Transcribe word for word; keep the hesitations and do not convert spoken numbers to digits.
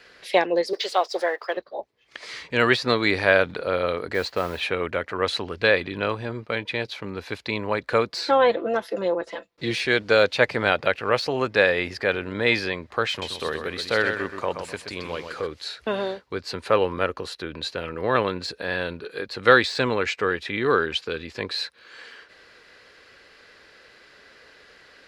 families, which is also very critical. You know, recently we had uh, a guest on the show, Doctor Russell Leday. Do you know him by any chance from the fifteen White Coats? No, I don't- I'm not familiar with him. You should uh, check him out, Doctor Russell Leday. He's got an amazing personal story, but he started a group called the fifteen White Coats hmm with some fellow medical students down in New Orleans, and it's a very similar story to yours that he thinks